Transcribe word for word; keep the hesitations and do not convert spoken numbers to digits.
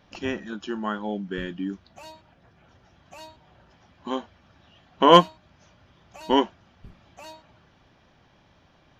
Can't enter my home, Bandu. Huh? Huh? Huh?